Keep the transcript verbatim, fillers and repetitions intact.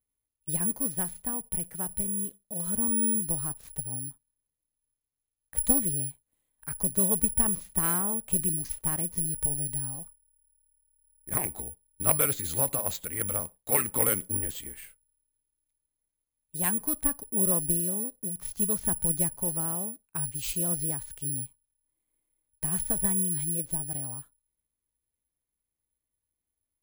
Janko zastal prekvapený ohromným bohatstvom. Kto vie, ako dlho by tam stál, keby mu starec nepovedal. Janko, naber si zlata a striebra, koľko len unesieš. Janko tak urobil, úctivo sa poďakoval a vyšiel z jaskyne. Tá sa za ním hneď zavrela.